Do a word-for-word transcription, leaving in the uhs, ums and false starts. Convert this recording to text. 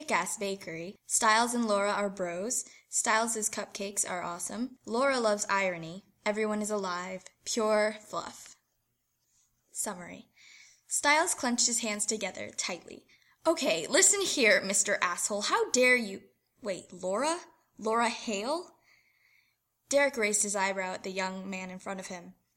kick-ass bakery. Styles and Laura are bros. Styles' cupcakes are awesome. Laura loves irony. Everyone is alive. Pure fluff. Summary. Styles clenched his hands together tightly. Okay, listen here, Mister Asshole. How dare you... Wait, Laura? Laura Hale? Derek raised his eyebrow at the young man in front of him.